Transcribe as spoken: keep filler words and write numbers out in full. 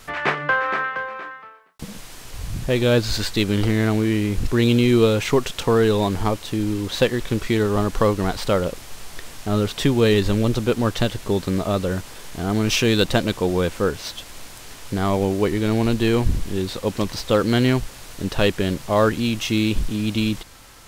Hey guys, this is Steven here, and I'm going to be bringing you a short tutorial on how to set your computer to run a program at startup. Now there's two ways, and one's a bit more technical than the other, and I'm going to show you the technical way first. Now what you're going to want to do is open up the start menu and type in R E G E D